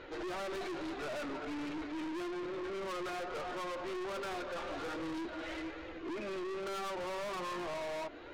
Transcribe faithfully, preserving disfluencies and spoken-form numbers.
عليه فألقيه في اليم ولا تخافي ولا تحزني إنا راض